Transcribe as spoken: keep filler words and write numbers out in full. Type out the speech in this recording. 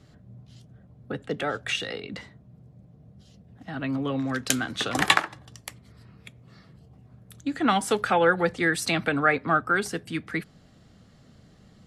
with the dark shade, adding a little more dimension. You can also color with your Stampin' Write markers if you prefer.